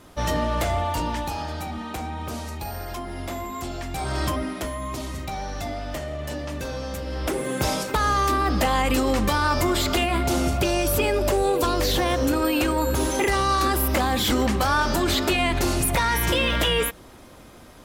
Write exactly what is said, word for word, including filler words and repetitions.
Подарю бабушке песенку волшебную, расскажу бабушке сказки и